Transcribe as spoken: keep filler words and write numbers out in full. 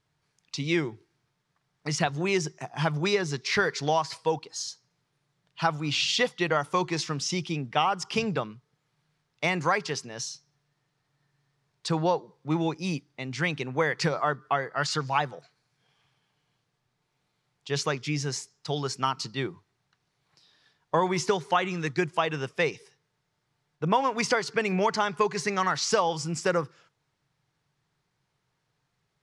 to you is have we as, have we as a church lost focus? Have we shifted our focus from seeking God's kingdom and righteousness to what we will eat and drink and wear, to our, our, our survival? Just like Jesus told us not to do. Or are we still fighting the good fight of the faith? The moment we start spending more time focusing on ourselves instead of